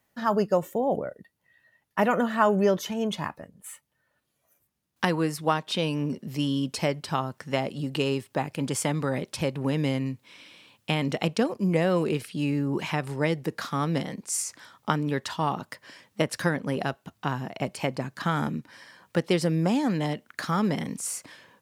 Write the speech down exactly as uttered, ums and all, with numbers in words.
how we go forward. I don't know how real change happens. I was watching the TED Talk that you gave back in December at TED Women, and I don't know if you have read the comments on your talk that's currently up uh, at T E D dot com, but there's a man that comments